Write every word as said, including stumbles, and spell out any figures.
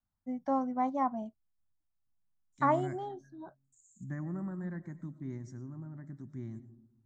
de todo y vaya a ver. Y Ahí ahora, mismo, de una manera que tú pienses, de una manera que tú pienses,